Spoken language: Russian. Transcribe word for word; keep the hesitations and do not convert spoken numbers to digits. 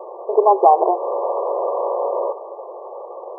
Динозавры.